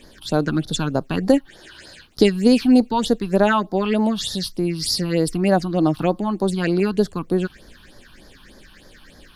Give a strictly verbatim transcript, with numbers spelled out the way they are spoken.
σαράντα μέχρι το σαράντα πέντε και δείχνει πώς επιδρά ο πόλεμος στις, στη μοίρα αυτών των ανθρώπων, πώς διαλύονται, σκορπίζονται.